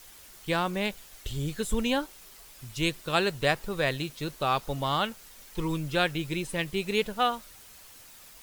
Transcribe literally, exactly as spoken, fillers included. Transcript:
क्या में ठीक सुनेआ जे कल्ल डैत्थ वैली च तापमान त्रुंजा डिग्री सैंटीग्रेड हा?